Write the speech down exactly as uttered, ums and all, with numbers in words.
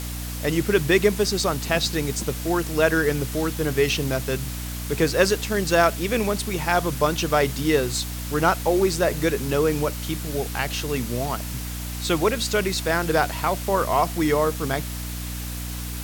and you put a big emphasis on testing. It's the fourth letter in the fourth innovation method, because as it turns out, even once we have a bunch of ideas, we're not always that good at knowing what people will actually want. So what have studies found about how far off we are from act-